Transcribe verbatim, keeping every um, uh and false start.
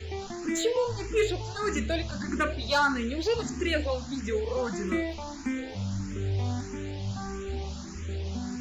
Почему мне пишут люди только когда пьяные? Неужели в трезвом виде уродина?